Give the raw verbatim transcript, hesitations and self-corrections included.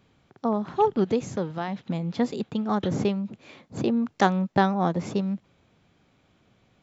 oh how do they survive man just eating all the same same kantang or the same